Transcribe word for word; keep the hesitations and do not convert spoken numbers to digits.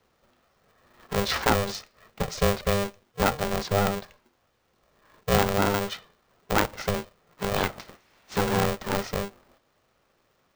which films it seemed to be London's world. They're large, waxy, and yet somehow enticing.